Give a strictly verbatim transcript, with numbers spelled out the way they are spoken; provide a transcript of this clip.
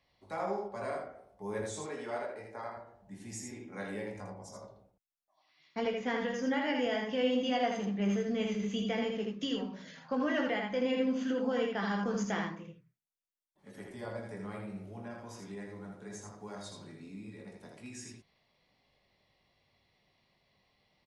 para poder sobrellevar esta difícil realidad que estamos pasando. Alexandro, es una realidad que hoy en día las empresas necesitan efectivo. ¿Cómo lograr tener un flujo de caja constante? Efectivamente, no hay ninguna posibilidad que una empresa pueda sobrevivir en esta crisis